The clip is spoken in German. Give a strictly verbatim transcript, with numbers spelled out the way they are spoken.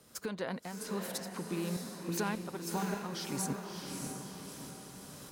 Es könnte ein ernsthaftes Problem sein, aber das wollen wir ausschließen.